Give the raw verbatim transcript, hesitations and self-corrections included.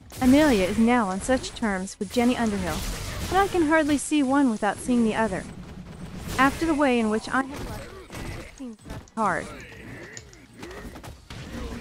Amelia is now on such terms with Jenny Underhill, but I can hardly see one without seeing the other. After the way in which I have left it, it seems hard.